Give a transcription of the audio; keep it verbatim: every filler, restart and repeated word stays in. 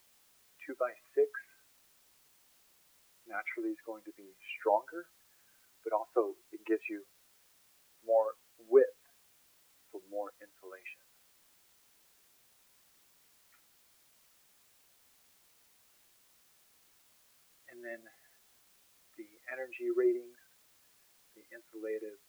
two by six naturally is going to be stronger, but also it gives you more width, so more insulation. And then the energy ratings, the insulative